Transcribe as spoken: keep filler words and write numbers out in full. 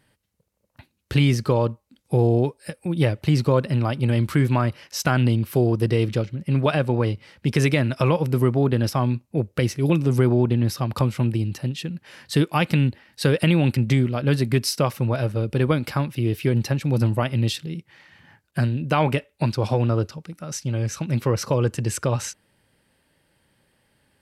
please God, or yeah, please God, and like, you know, improve my standing for the Day of Judgment in whatever way. Because again, a lot of the reward in Islam, or basically all of the reward in Islam, comes from the intention. So I can, so anyone can do like loads of good stuff and whatever, but it won't count for you if your intention wasn't right initially. And that will get onto a whole nother topic. That's, you know, something for a scholar to discuss.